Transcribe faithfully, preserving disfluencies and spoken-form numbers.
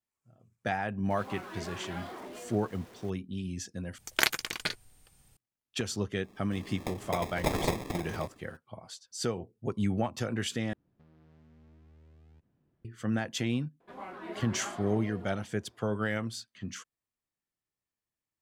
uh, bad market position for employees, and they're just look at how many people file bankruptcy due to healthcare costs. So what you want to understand from that chain, control your benefits programs, control